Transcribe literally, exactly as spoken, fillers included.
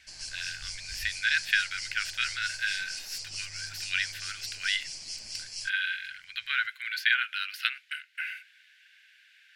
Ja, men i synnerhet fjärrvärme och kraftvärme eh, står, står inför och står i. Eh, och då börjar vi kommunicera där och sen